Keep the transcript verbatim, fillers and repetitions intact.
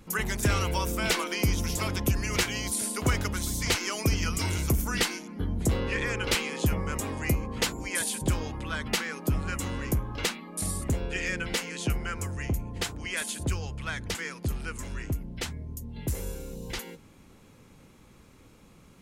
Breaking down of our families, restructured communities. To wake up and see only your losers are free. Your enemy is your memory. We at your door, black mail delivery. Your enemy is your memory. We at your door, black mail delivery.